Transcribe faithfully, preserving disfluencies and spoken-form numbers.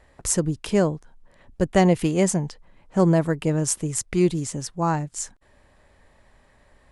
he'll be killed. But then if he isn't, he'll never give us these beauties as wives.